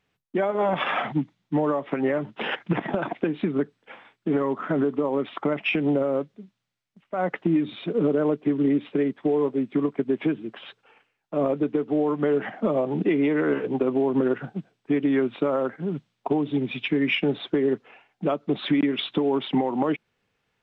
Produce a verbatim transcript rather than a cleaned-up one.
Yeah, more often, yeah. This is the, you know, hundred dollars question. Uh, fact is relatively straightforward if you look at the physics. Uh, that the warmer um, air and the warmer periods are causing situations where the atmosphere stores more moisture.